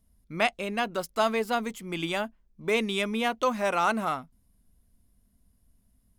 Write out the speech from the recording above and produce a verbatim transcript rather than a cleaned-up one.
ਮੈਂ ਇਨ੍ਹਾਂ ਦਸਤਾਵੇਜ਼ਾਂ ਵਿੱਚ ਮਿਲੀਆਂ ਬੇਨਿਯਮੀਆਂ ਤੋਂ ਹੈਰਾਨ ਹਾਂ।